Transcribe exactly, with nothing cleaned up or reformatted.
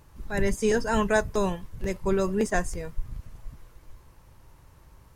parecidos a un ratón, de color grisáceo.